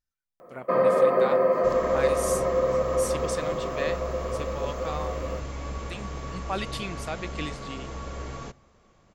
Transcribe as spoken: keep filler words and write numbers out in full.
para poder fritar, mas se você não tiver, você coloca um, tem um palitinho, sabe, aqueles de